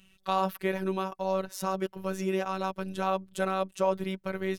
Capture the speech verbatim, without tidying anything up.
ق کے رہنما اور سابق وزیر اعلیٰ پنجاب جناب چودھری پرویز